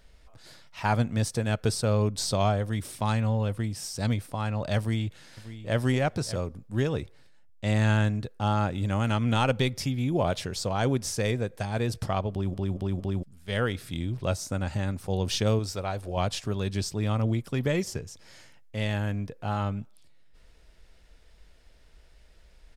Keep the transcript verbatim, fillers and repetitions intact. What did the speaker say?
Haven't missed an episode, saw every final, every semifinal, every every, every episode, every. really. And, uh, you know, and I'm not a big T V watcher, so I would say that that is probably very few, less than a handful of shows that I've watched religiously on a weekly basis. And um,